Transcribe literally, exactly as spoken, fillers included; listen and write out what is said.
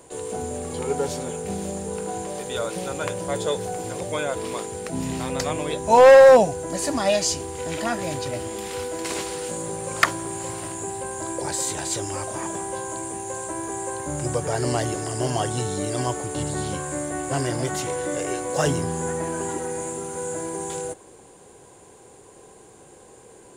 So the best. Maybe I was patch out. Never point out to man. I don't know. Oh, Mister Mayashi, and carry and check. What's your summer? Baba, my mamma, ye, no more could ye. I'm a meeting. Quiet.